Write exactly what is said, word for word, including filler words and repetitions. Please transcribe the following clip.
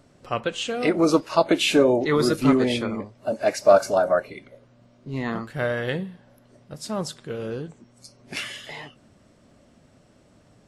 puppet show? It was a puppet show it was reviewing a puppet show. An Xbox Live Arcade game. Yeah. Okay. That sounds good.